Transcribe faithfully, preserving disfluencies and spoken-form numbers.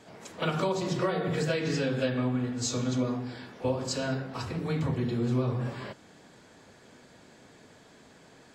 And of course it's great because they deserve their moment in the sun as well, but uh, I think we probably do as well.